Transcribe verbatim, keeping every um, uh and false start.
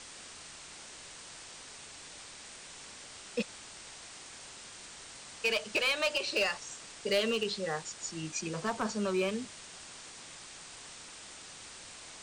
Cre créeme que llegas, créeme que llegas. Si, si lo estás pasando bien,